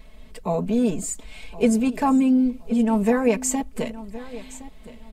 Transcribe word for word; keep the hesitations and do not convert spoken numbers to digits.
obese. It's becoming, you know, very accepted.